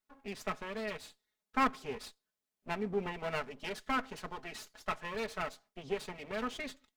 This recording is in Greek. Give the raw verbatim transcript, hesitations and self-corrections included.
οι σταθερές, κάποιες, να μην πούμε οι μοναδικές, κάποιες από τις σταθερές σας πηγές ενημέρωσης